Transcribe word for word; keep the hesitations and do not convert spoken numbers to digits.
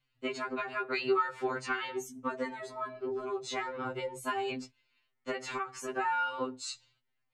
They talk about how great you are four times, but then there's one little gem of insight that talks about